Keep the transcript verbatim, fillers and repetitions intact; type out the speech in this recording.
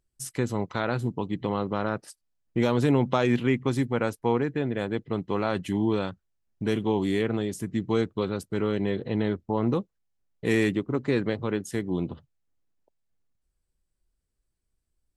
que son caras un poquito más baratas. Digamos, en un país rico, si fueras pobre, tendrías de pronto la ayuda del gobierno y este tipo de cosas, pero en el, en el fondo, eh, yo creo que es mejor el segundo.